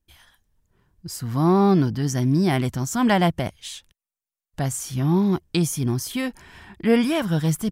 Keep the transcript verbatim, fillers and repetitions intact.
Souvent, nos deux amis allaient ensemble à la pêche. Patient et silencieux, le lièvre restait